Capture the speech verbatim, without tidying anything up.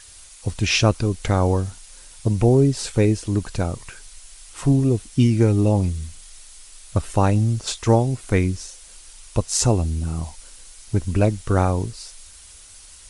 of the shuttle tower, a boy's face looked out, full of eager longing. A fine, strong face, but sullen now, with black brows